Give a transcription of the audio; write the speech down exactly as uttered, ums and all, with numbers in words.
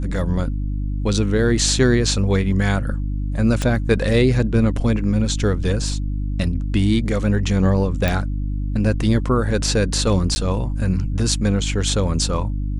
the government was a very serious and weighty matter, and the fact that A had been appointed minister of this, and B governor general of that, and that the emperor had said so-and-so, and this minister so-and-so,